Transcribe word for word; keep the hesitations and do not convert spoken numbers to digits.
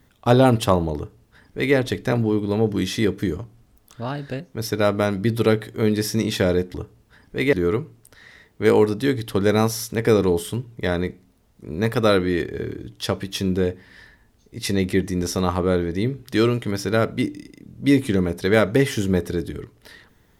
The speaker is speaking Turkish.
alarm çalmalı. Ve gerçekten bu uygulama bu işi yapıyor. Vay be. Mesela ben bir durak öncesini işaretli ve geliyorum ve orada diyor ki tolerans ne kadar olsun? Yani ne kadar bir çap içinde içine girdiğinde sana haber vereyim. Diyorum ki mesela bir, bir kilometre veya beş yüz metre diyorum.